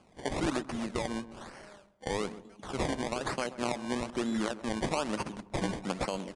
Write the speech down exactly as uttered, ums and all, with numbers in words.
Profilmitgliedern und verschiedene Reichweiten haben, je nachdem wie alt man zahlen möchte, bekommt man schon.